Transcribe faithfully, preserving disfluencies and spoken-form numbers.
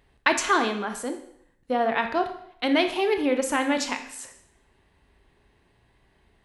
Italian lesson, the other echoed, and they came in here to sign my checks.